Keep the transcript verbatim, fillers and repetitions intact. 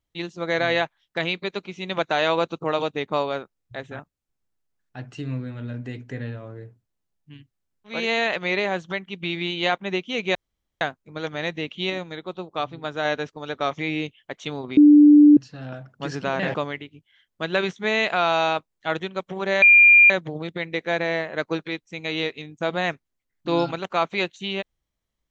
Reels वगैरह हम्म, या कहीं पे तो किसी ने बताया होगा तो थोड़ा बहुत देखा होगा हाँ, ऐसा। अच्छी मूवी मतलब देखते रह जाओगे। हम्म भी है मेरे हस्बैंड की बीवी, ये आपने देखी है क्या? मतलब मैंने देखी है, मेरे को तो काफी मजा आया था इसको, मतलब काफी अच्छी मूवी, अच्छा, किसकी मजेदार है है? कॉमेडी की। मतलब इसमें अ, अर्जुन कपूर है, भूमि पेडनेकर है, रकुलप्रीत सिंह है, ये इन सब हैं। तो हाँ, मतलब काफी अच्छी है।